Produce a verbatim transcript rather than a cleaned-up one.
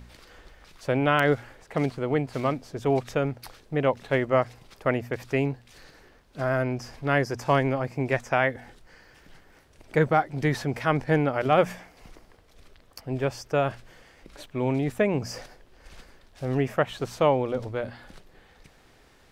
So now it's coming to the winter months, it's autumn, mid-October twenty fifteen, and now's the time that I can get out, go back and do some camping that I love, and just uh, explore new things and refresh the soul a little bit.